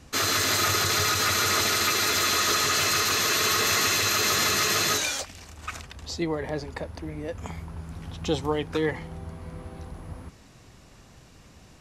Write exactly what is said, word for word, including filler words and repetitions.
See where it hasn't cut through yet? It's just right there.